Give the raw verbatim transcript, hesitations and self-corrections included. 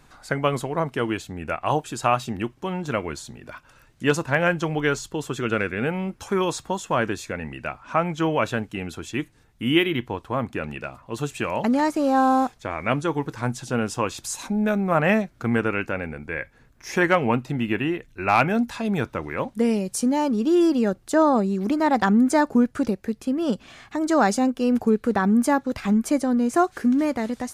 생방송으로 함께하고 계십니다. 아홉 시 사십육 분 지나고 있습니다. 이어서 다양한 종목의 스포츠 소식을 전해드리는 토요 스포츠 와이드 시간입니다. 항저우 아시안게임 소식 이혜리 리포터와 함께합니다. 어서 오십시오. 안녕하세요. 자, 남자 골프 단체전에서 십삼 년 만에 금메달을 따냈는데 최강 원팀 비결이 라면 타임이었다고요? 네, 지난 일일이었죠. 이 우리나라 남자 골프 대표팀이 항저우 아시안게임 골프 남자부 단체전에서 금메달을 땄,